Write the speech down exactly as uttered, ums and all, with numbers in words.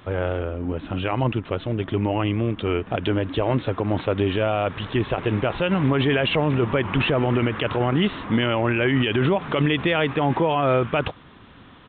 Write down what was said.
Euh, ou à Saint-Germain, de toute façon, dès que le Morin il monte euh, à deux mètres quarante, ça commence à déjà piquer certaines personnes. Moi j'ai la chance de ne pas être touché avant deux mètres quatre-vingt-dix, mais on l'a eu il y a deux jours. Comme les terres étaient encore euh, pas trop